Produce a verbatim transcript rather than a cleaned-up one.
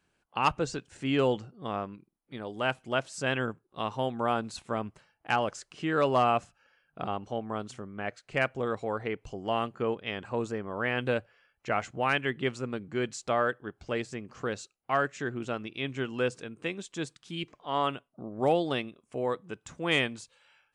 opposite field, um, you know, left left center uh, home runs from Alex Kirilloff, um, home runs from Max Kepler, Jorge Polanco, and Jose Miranda. Josh Winder gives them a good start, replacing Chris Archer, who's on the injured list, and things just keep on rolling for the Twins.